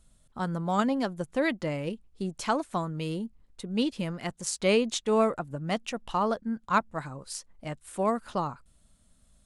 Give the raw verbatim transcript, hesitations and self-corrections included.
On the morning of the third day, he telephoned me to meet him at the stage door of the Metropolitan Opera House at four o'clock.